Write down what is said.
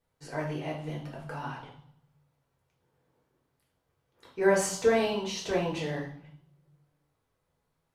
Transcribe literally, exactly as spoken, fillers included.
are the advent of God. You're a strange stranger